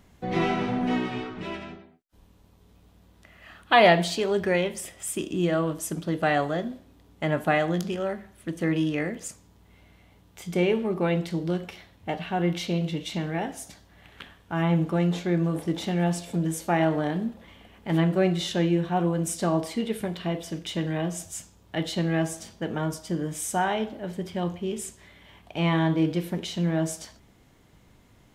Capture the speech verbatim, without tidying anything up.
Hi, I'm Sheila Graves, C E O of Simply Violin and a violin dealer for thirty years. Today we're going to look at how to change a chin rest. I'm going to remove the chin rest from this violin, and I'm going to show you how to install two different types of chin rests. A chin rest that mounts to the side of the tailpiece and a different chin rest